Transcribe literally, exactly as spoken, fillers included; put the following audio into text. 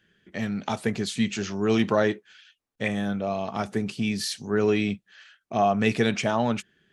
and I think his future is really bright. And uh, I think he's really uh, making a challenge